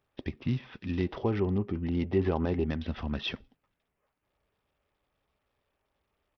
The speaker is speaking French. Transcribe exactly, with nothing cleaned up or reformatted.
respectifs, les trois journaux publient désormais les mêmes informations.